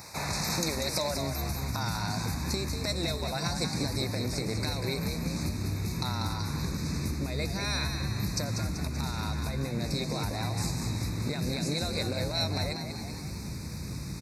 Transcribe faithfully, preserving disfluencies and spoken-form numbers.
อยู่ในโซนที่เต้นเร็วกว่าหนึ่งร้อยห้าสิบนาทีเป็นสี่สิบเก้าวิหมายเลขห้าจะไปหนึ่งนาทีกว่าแล้วอย่างอย่างนี้เราเห็นเลยว่าหมายเลข